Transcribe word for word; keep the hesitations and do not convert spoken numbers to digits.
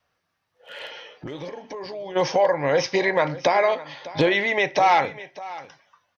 Le groupe joue une forme expérimentale de heavy metal.